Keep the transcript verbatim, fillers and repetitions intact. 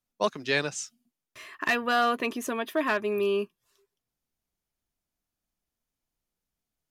Welcome, Janice. Hi, Will. Thank you so much for having me.